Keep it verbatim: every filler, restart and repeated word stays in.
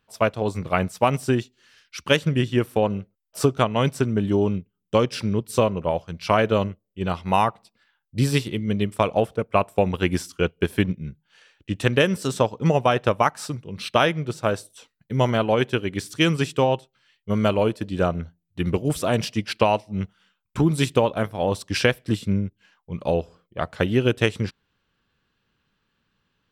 zweitausenddreiundzwanzig sprechen wir hier von ca. neunzehn Millionen deutschen Nutzern oder auch Entscheidern, je nach Markt, die sich eben in dem Fall auf der Plattform registriert befinden. Die Tendenz ist auch immer weiter wachsend und steigend, das heißt, immer mehr Leute registrieren sich dort, immer mehr Leute, die dann den Berufseinstieg starten, tun sich dort einfach aus geschäftlichen und auch ja, karrieretechnischen